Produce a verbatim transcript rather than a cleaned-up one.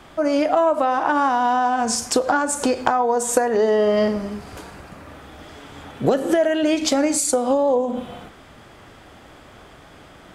Over us to ask ourselves what the religion is so